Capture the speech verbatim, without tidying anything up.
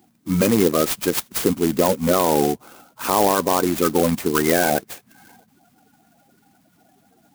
many of us just simply don't know how our bodies are going to react